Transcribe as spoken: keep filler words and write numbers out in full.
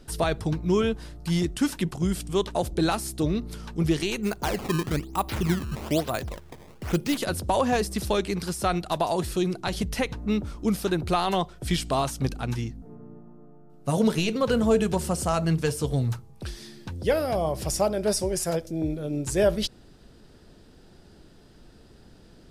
zwei Punkt null, die TÜV geprüft wird auf Belastung und wir reden also mit einem absoluten Vorreiter. Für dich als Bauherr ist die Folge interessant, aber auch für den Architekten und für den Planer. Viel Spaß mit Andi. Warum reden wir denn heute über Fassadenentwässerung? Ja, Fassadenentwässerung ist halt ein, ein sehr wichtiges